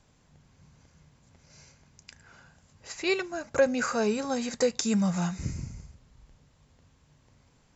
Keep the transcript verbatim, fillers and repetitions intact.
фильмы про михаила евдокимова